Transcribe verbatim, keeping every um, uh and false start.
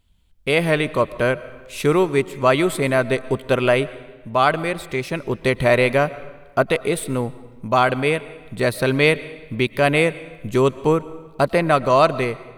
ਇਹ ਹੈਲੀਕਾਪਟਰ ਸ਼ੁਰੂ ਵਿੱਚ ਵਾਯੂ ਸੈਨਾ ਦੇ ਉੱਤਰਲਾਈ, ਬਾੜਮੇਰ ਸਟੇਸ਼ਨ ਉੱਤੇ ਠਹਿਰੇਗਾ ਅਤੇ ਇਸ ਨੂੰ ਬਾੜਮੇਰ, ਜੈਸਲਮੇਰ, ਬੀਕਾਨੇਰ, ਜੋਧਪੁਰ ਅਤੇ ਨਾਗੌਰ ਦੇ